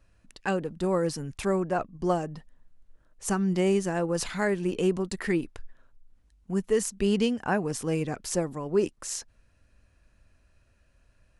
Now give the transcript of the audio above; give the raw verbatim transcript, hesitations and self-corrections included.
out of doors and throwed up blood. Some days I was hardly able to creep. With this beating I was laid up several weeks.